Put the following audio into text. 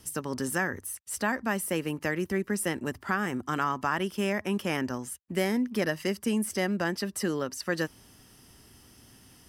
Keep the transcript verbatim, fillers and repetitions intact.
desserts. Start by saving thirty-three percent with Prime on all body care and candles. Then get a fifteen stem bunch of tulips for just